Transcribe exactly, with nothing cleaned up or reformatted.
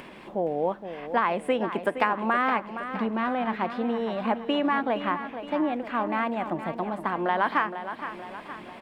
โหหลายสิ่งกิจกรรมมากดีมากเลยนะคะที่นี่แฮปปี้มากเลยค่ะถ้างั้นคราวหน้าเนี่ยสงสัยต้องมาซ้ำแล้วล่ะค่ะ